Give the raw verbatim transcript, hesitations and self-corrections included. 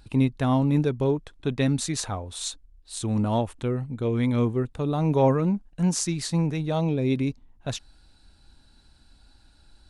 taking it down in the boat to Dempsey's house, soon after going over to Llangorren and seizing the young lady as